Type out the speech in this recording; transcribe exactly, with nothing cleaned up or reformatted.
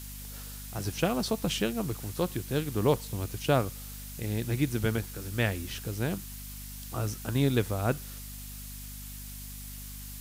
אז אפשר לעשות את השיר גם בקבוצות יותר גדולות, זאת אומרת אפשר, נגיד זה באמת כזה מאה איש כזה, אז אני לבד,